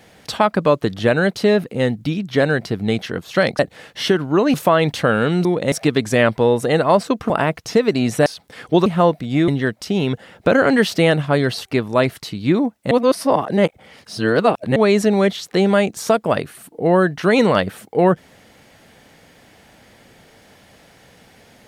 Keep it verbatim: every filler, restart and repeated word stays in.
talk about the generative and degenerative nature of strengths that should really define terms and give examples and also provide activities that will help you and your team better understand how your give life to you and the ways in which they might suck life or drain life or